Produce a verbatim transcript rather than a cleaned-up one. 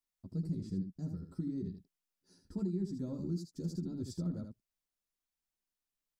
application ever created. Twenty years ago, it was just another startup